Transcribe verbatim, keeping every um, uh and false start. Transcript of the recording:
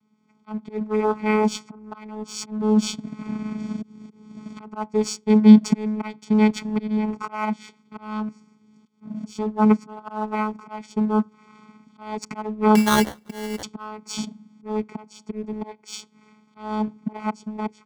Integral hash for minor solution. How about this M B ten nineteen inch medium crash? Um, it's a wonderful all-around crash cymbal. Uh, it's got a real nice response. Really cuts through the mix. Um, it has some nice